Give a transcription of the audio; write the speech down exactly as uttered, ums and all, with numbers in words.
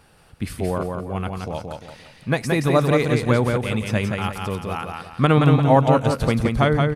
before one o'clock. Next day delivery as well for any time after that. Minimum order is twenty pounds.